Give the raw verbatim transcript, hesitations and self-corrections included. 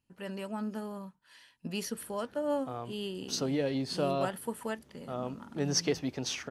sorprendió cuando vi su foto Um, y, so yeah, you y saw, igual fue fuerte. um, in this case, we constrained